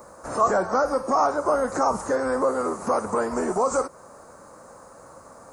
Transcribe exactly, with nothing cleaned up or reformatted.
Yeah, beg your pardon, a bunch of cops came in, they weren't going to try to blame me, was it?